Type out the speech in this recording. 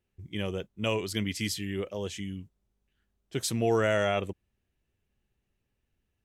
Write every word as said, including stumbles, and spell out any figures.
you know, that no, it was going to be T C U, L S U took some more air out of the